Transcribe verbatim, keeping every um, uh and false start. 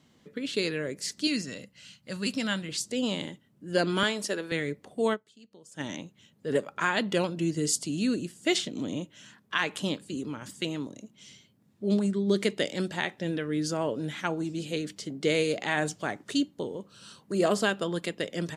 Appreciate it or excuse it if we can understand the mindset of very poor people saying that if I don't do this to you efficiently, I can't feed my family. When we look at the impact and the result and how we behave today as Black people, we also have to look at the impact